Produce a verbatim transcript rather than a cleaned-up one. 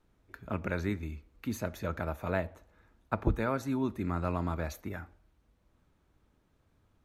El presidi, qui sap si el cadafalet, apoteosi última de l'home bèstia.